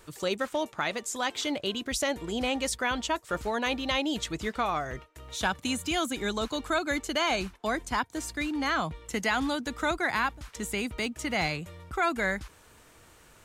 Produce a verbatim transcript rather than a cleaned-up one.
Flavorful Private Selection eighty percent Lean Angus Ground Chuck for four ninety-nine each with your card. Shop these deals at your local Kroger today, or tap the screen now to download the Kroger app to save big today. Kroger,